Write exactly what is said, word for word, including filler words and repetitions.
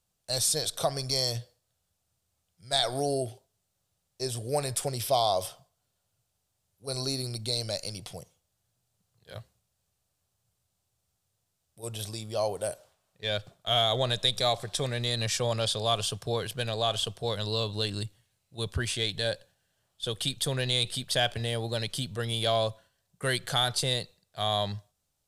And since coming in, Matt Rule is one in twenty-five when leading the game at any point. Yeah. We'll just leave y'all with that. Yeah. Uh, I want to thank y'all for tuning in and showing us a lot of support. It's been a lot of support and love lately. We appreciate that. So keep tuning in, keep tapping in. We're going to keep bringing y'all great content. Um,